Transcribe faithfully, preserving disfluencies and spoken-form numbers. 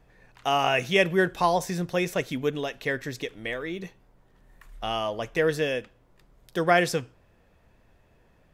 Uh, he had weird policies in place, like he wouldn't let characters get married. Uh, like there was a, the writers of